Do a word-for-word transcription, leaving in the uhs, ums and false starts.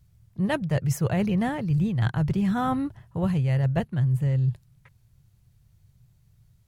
نبدأ بسؤالنا للينا أبريهام وهي ربة منزل.